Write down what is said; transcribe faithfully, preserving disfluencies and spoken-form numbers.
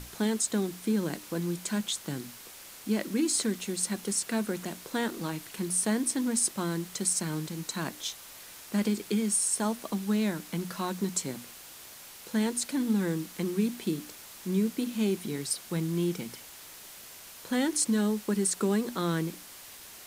Plants don't feel it when we touch them. Yet researchers have discovered that plant life can sense and respond to sound and touch, that it is self-aware and cognitive. Plants can learn and repeat new behaviors when needed. Plants know what is going on